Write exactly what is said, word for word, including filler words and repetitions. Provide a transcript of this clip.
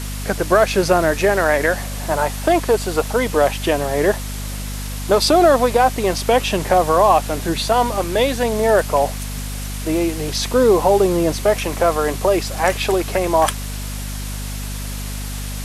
Got the brushes on our generator, and I think this is a three brush generator. No sooner have we got the inspection cover off, and through some amazing miracle, the, the screw holding the inspection cover in place actually came off.